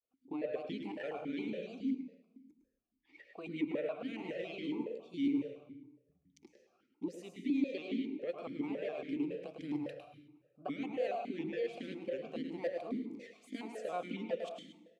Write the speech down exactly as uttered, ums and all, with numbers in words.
kuwapita wengi kwenye barabara hiyo hiyo. Usipite mpaka baada ya kilomita tatu. Baada ya kuendesha kilomita tatu, sasa pita